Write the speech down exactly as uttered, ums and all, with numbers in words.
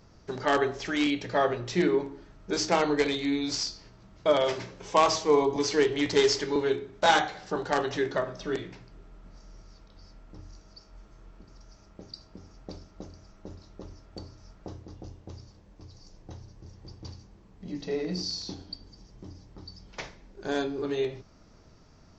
from carbon three to carbon two. This time we're going to use uh, phosphoglycerate mutase to move it back from carbon two to carbon three. Mutase. And let me